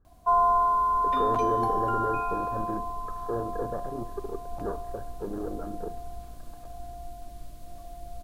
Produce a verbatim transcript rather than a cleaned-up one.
The Gordian elimination can be performed over any sword, not just the new numbers.